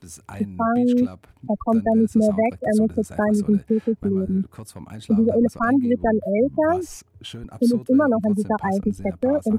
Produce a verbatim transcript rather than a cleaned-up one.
bis ein Beachclub, er kommt dann nicht mehr weg, er muss jetzt rein in den Zirkus leben. Kurz vorm Einschlafen. Dieser Elefant wird dann älter und ist immer noch an dieser alten Stätte und